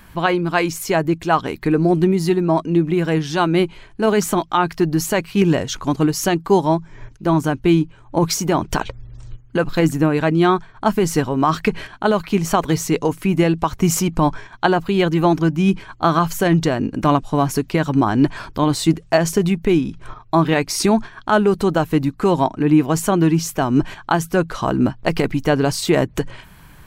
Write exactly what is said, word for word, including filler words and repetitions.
Brahim Raïssi a déclaré que le monde musulman n'oublierait jamais le récent acte de sacrilège contre le Saint-Coran dans un pays occidental. Le président iranien a fait ces remarques alors qu'il s'adressait aux fidèles participants à la prière du vendredi à Rafsanjan, dans la province de Kerman, dans le sud-est du pays, en réaction à l'autodafé du Coran, le livre saint de l'Islam, à Stockholm, la capitale de la Suède.